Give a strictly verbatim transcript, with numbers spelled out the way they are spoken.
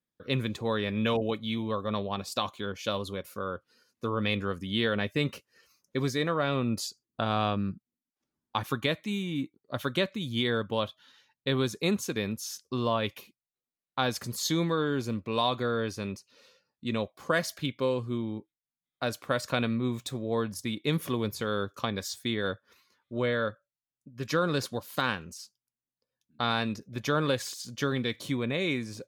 inventory and know what you are going to want to stock your shelves with for the remainder of the year. And I think it was in around, um, I forget the, I forget the year, but it was incidents like as consumers and bloggers and, you know, press people who, as press kind of moved towards the influencer kind of sphere, where the journalists were fans. And the journalists during the Q and A's